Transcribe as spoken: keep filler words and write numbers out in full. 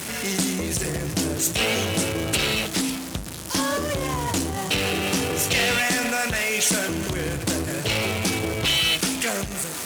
He's in the street. Oh yeah. Scaring the nation with the guns.